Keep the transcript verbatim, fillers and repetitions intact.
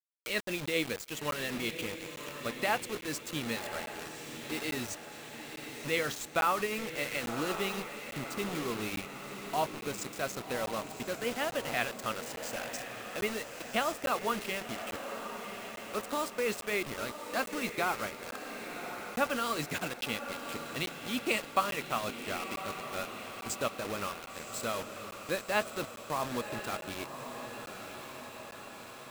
Anthony Davis just won an N B A championship. Like, that's what this team is right now. It is, they are spouting and, and living continually off of the success of their alums because they haven't had a ton of success. I mean, Cal's got one championship. Let's call a spade a spade here. Like, that's what he's got right now. Kevin Ollie's got a championship, and he, he can't find a college job because of the, the stuff that went on with him. So th- that's the problem with Kentucky.